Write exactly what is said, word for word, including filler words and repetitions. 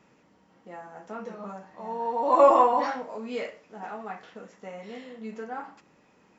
ya I don't want people ya then weird like all my clothes there then you don't know